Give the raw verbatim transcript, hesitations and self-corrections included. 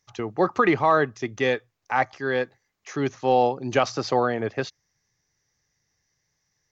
to work pretty hard to get accurate, truthful, and justice-oriented history.